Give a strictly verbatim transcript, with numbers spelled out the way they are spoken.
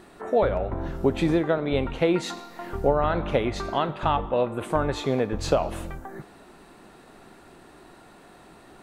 coil, which is either going to be encased or uncased on top of the furnace unit itself.